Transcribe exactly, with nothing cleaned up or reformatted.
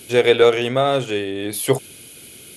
gérer leur image et sur